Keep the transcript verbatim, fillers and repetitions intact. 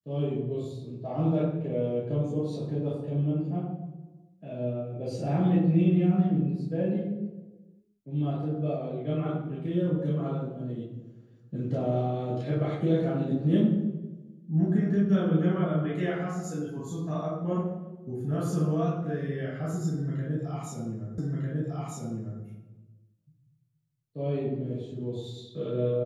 طيب بص، انت عندك آه، كام فرصة كده في كام منحة. آه، بس اهم اتنين يعني بالنسبة لي هما هتبقى الجامعة الامريكية والجامعة الالمانية. انت تحب احكي لك عن الاتنين؟ ممكن تبدأ بالجامعة الأمريكية، حاسس إن فرصتها أكبر، وفي نفس الوقت آه، حاسس إن مكانتها أحسن يعني. مكانتها أحسن يعني. طيب ماشي، بص.